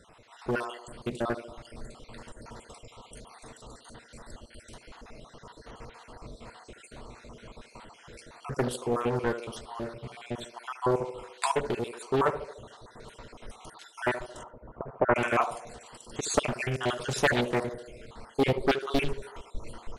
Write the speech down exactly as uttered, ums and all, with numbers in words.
Scoring versus scoring something not the same, but quickly